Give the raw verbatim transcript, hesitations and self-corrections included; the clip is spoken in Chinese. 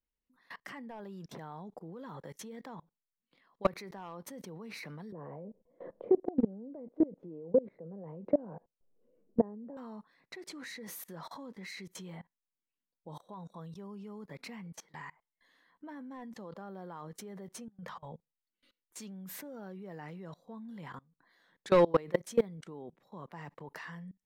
看到了一条古老的街道。我知道自己为什么来，却不明白自己为什么来这儿。难道这就是死后的世界？我晃晃悠悠地站起来，慢慢走到了老街的尽头。景色越来越荒凉，周围的建筑破败不堪，